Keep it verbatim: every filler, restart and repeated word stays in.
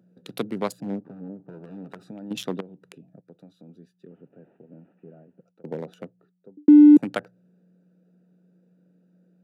toto by vlastne nikomu nepovedal, tak som ani išiel do hĺbky a potom som zistil, že to je slovenský raj a to bolo šok. To som tak